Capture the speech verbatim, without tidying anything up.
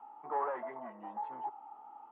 高咧已經完完全全